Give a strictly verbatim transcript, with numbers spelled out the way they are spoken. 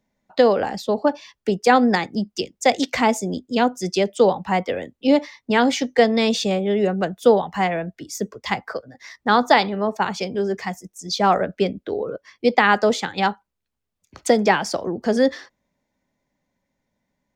对我来说会比较难一点。在一开始你要直接做网拍的人，因为你要去跟那些就是原本做网拍的人比是不太可能。然后再来你有没有发现就是开始直销的人变多了，因为大家都想要增加收入，可是